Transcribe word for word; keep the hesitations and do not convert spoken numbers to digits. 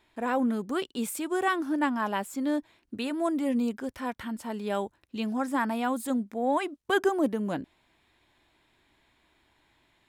रावनोबो इसेबो रां होनाङालासिनो बे मन्दिरनि गोथार थानसालियाव लिंहरजानायाव जों बयबो गोमोदोंमोन!